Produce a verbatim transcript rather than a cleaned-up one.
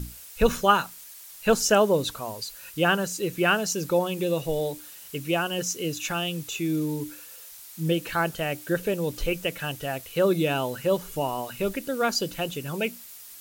he'll flop. He'll sell those calls. Giannis, if Giannis is going to the hole, if Giannis is trying to make contact, Griffin will take the contact. He'll yell. He'll fall. He'll get the ref's attention. He'll make